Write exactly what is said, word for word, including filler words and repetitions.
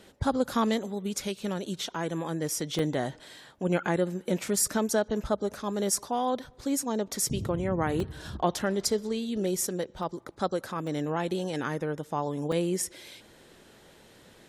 Public comment will be taken on each item on this agenda. When your item of interest comes up and public comment is called, please line up to speak on your right. Alternatively, you may submit public, public comment in writing in either of the following ways.